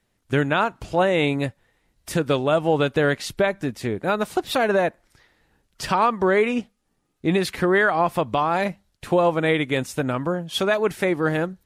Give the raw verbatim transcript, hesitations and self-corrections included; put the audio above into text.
They're not playing to the level that they're expected to. Now, on the flip side of that, Tom Brady in his career off a bye, twelve and eight against the number, so that would favor him.